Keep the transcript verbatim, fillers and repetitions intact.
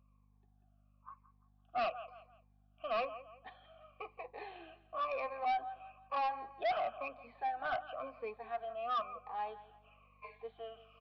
Oh, hello. Hi everyone. Um, yeah, thank you so much, honestly, for having me on. I, this is